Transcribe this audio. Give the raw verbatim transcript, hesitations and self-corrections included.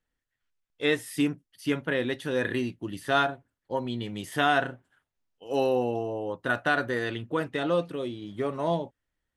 es sim- siempre el hecho de ridiculizar o minimizar o tratar de delincuente al otro y yo no.